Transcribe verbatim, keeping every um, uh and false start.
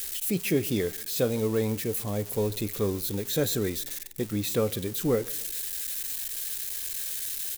feature here, selling a range of high-quality clothes and accessories. It restarted its work.